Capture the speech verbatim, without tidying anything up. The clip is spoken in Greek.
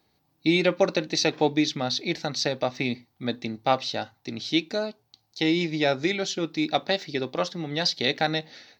Οι ρεπόρτερ της εκπομπής μας ήρθαν σε επαφή με την Πάπια την Χίκα και η ίδια δήλωσε ότι απέφυγε το πρόστιμο μιας και έκανε